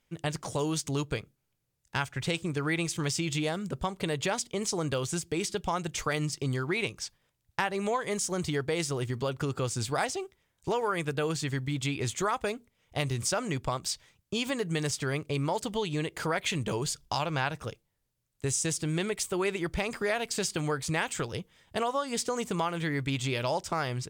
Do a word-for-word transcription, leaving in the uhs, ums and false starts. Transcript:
and closed looping. After taking the readings from a C G M, the pump can adjust insulin doses based upon the trends in your readings, adding more insulin to your basal if your blood glucose is rising, lowering the dose if your B G is dropping, and in some new pumps, even administering a multiple unit correction dose automatically. This system mimics the way that your pancreatic system works naturally, and although you still need to monitor your B G at all times,